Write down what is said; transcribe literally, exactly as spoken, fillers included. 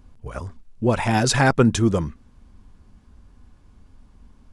Well, what has happened to them?